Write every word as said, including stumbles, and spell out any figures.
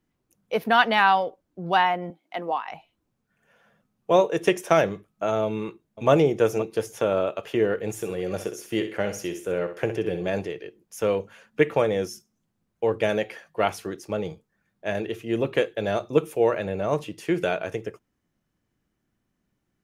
If not now, when and why? Well, it takes time. Um, money doesn't just uh, appear instantly unless it's fiat currencies that are printed and mandated. So Bitcoin is organic grassroots money. And if you look at look for an analogy to that, I think the